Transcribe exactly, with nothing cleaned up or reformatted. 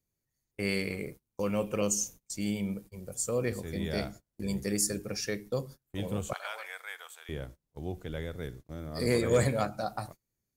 eh, con otros, ¿sí? inversores sería, o gente que le interese el proyecto. Filtro solar Guerrero sería, o Búsqueda Guerrero. Bueno, eh, bueno hasta, hasta